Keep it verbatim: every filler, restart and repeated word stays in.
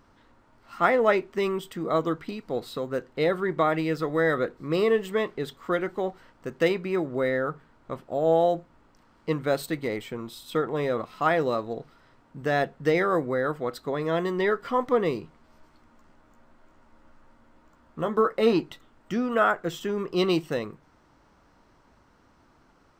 Highlight things to other people so that everybody is aware of it. Management is critical that they be aware of all investigations, certainly at a high level, that they are aware of what's going on in their company. Number eight, do not assume anything.